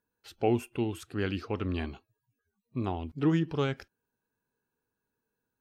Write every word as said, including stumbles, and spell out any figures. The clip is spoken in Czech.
spoustu skvělých odměn. No, druhý projekt